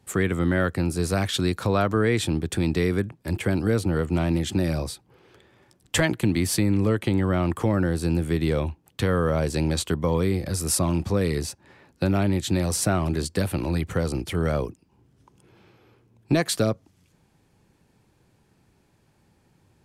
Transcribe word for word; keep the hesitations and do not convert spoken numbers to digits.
Afraid of Americans is actually a collaboration between David and Trent Reznor of Nine Inch Nails. Trent can be seen lurking around corners in the video, terrorizing Mister Bowie as the song plays. The Nine Inch Nails sound is definitely present throughout. Next up,